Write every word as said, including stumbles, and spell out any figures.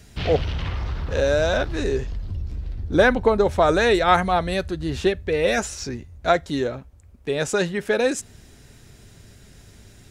Oh, é, vi. Lembra quando eu falei armamento de G P S? Aqui, ó. Tem essas diferenças.